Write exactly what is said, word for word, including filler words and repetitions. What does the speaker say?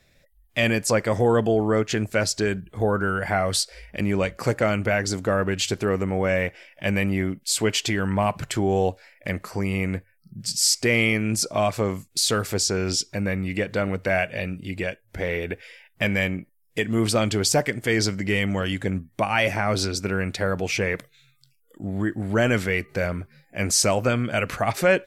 and it's like a horrible roach infested hoarder house, and you like click on bags of garbage to throw them away, and then you switch to your mop tool and clean stains off of surfaces, and then you get done with that and you get paid. And then it moves on to a second phase of the game where you can buy houses that are in terrible shape, re- renovate them, and sell them at a profit.